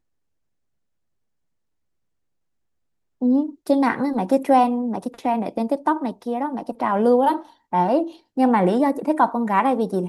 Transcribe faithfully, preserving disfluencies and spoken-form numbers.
Ừ, trên mạng á, mấy cái trend mấy cái trend ở trên TikTok này kia đó, mấy cái trào lưu đó đấy. Nhưng mà lý do chị thích cọc con gái là vì chị